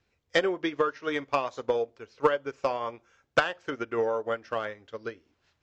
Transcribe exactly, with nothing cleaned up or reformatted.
and it would be virtually impossible to thread the thong back through the door when trying to leave.